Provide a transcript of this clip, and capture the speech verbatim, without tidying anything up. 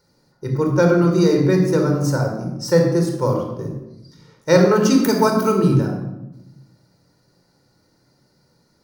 e portarono via i pezzi avanzati, sette sporte. Erano circa quattromila.